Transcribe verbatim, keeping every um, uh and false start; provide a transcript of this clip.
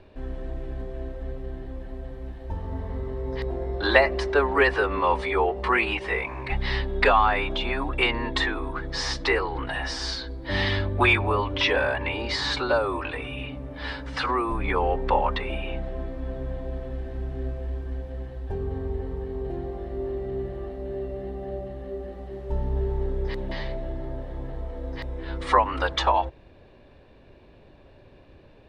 Let the rhythm of your breathing guide you into stillness. We will journey slowly through your body. From the top,